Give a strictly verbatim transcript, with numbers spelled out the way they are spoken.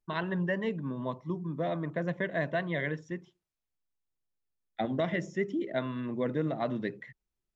معلم ده نجم ومطلوب بقى من كذا فرقة تانية غير السيتي. قام راح السيتي، قام جوارديولا قعدوا دكة.